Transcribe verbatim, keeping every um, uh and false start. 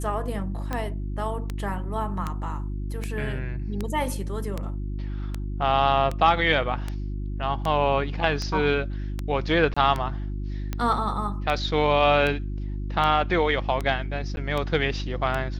早点快刀斩乱麻吧。就是你们在一起多久了？啊、呃，八个月吧。然后一开始是我追的他嘛。嗯嗯嗯。他说他对我有好感，但是没有特别喜欢，所以。